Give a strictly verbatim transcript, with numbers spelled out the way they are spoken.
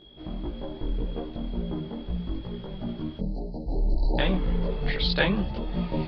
Okay, interesting.